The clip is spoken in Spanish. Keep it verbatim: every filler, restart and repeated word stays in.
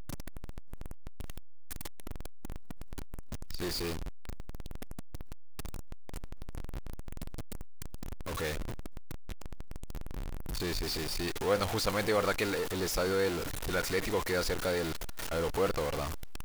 Sí, sí. Ok. Sí, sí, sí, sí. Bueno, justamente, ¿verdad? Que el, el estadio del, del Atlético queda cerca del aeropuerto, ¿verdad?